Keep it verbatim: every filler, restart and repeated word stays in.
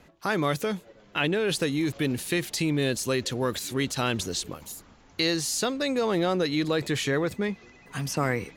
Hi, Martha. I noticed that you've been fifteen minutes late to work three times this month. Is something going on that you'd like to share with me? I'm sorry.